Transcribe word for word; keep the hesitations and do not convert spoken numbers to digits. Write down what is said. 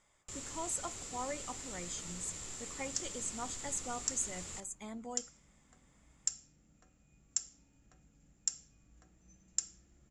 Because of quarry operations, the crater is not as well preserved as Amboy.